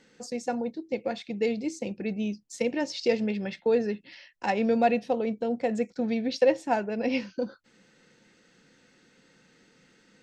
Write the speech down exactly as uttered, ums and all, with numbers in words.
faço isso há muito tempo, acho que desde sempre, de sempre assistir as mesmas coisas. Aí meu marido falou, então quer dizer que tu vive estressada, né?